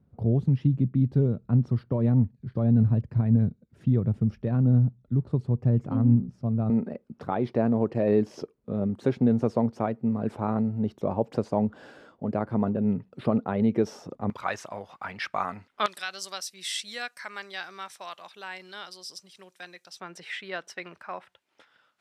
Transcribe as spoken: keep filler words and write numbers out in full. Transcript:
großen Skigebiete anzusteuern. Wir steuern dann halt keine vier oder fünf Sterne Luxushotels mhm. an, sondern drei Sterne Hotels ähm, zwischen den Saisonzeiten mal fahren, nicht zur Hauptsaison. Und da kann man dann schon einiges am Preis auch einsparen. Und gerade sowas wie Skier kann man ja immer vor Ort auch leihen, ne? Also es ist nicht notwendig, dass man sich Skier zwingend kauft.